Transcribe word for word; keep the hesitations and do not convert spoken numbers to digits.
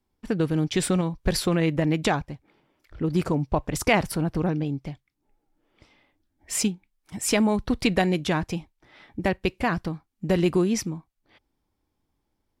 dove non ci sono persone danneggiate. Lo dico un po' per scherzo, naturalmente. Sì, siamo tutti danneggiati dal peccato, dall'egoismo.